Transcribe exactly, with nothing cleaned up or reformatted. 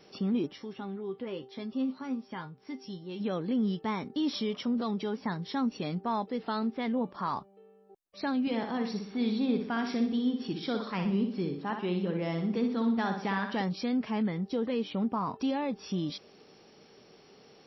情侣出双入对，成天幻想自己也有另一半，一时冲动就想上前抱对方再落跑。上月二十四日发生第一起受害女子发觉有人跟踪到家，转身开门就被熊抱。第二起